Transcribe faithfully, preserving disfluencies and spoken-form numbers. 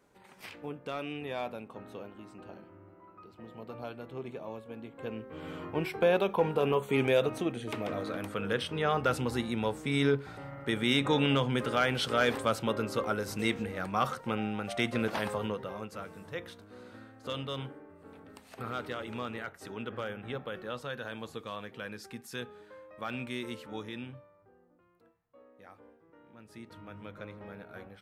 Und dann, ja, dann kommt so ein Riesenteil. Das muss man dann halt natürlich auswendig kennen. Und später kommt dann noch viel mehr dazu. Das ist mal aus einem von den letzten Jahren, dass man sich immer viel Bewegungen noch mit reinschreibt, was man denn so alles nebenher macht. Man, man steht ja nicht einfach nur da und sagt den Text, sondern man hat ja immer eine Aktion dabei. Und hier bei der Seite haben wir sogar eine kleine Skizze. Wann gehe ich wohin? Ja, man sieht, manchmal kann ich meine eigene